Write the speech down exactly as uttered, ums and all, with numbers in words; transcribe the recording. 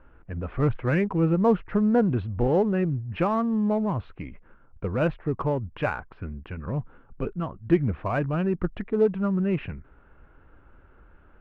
In the first rank was a most tremendous bull named John Moloski. The rest were called Jacks in general, but not dignified by any particular denomination.